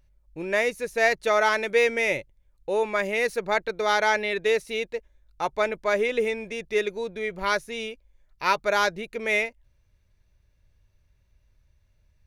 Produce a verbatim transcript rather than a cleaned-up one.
उन्नैस सय चौरानबेमे, ओ महेश भट्ट द्वारा निर्देशित अपन पहिल हिन्दी तेलुगु द्विभाषी आपराधिकमे